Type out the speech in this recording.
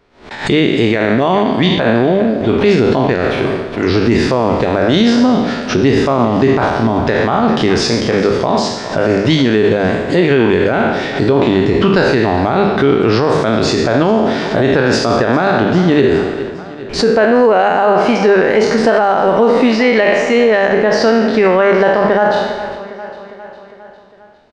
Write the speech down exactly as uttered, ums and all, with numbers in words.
et également huit panneaux de prise de température. Je défends le thermalisme, je défends mon département thermal, qui est le cinquième de France, avec Digne-les-Bains et Gréoux-les-Bains, et donc il était tout à fait normal que j'offre un de ces panneaux à l'établissement thermal de Digne-les-Bains. Ce panneau a office de... Est-ce que ça va refuser l'accès à des personnes qui auraient de la température ?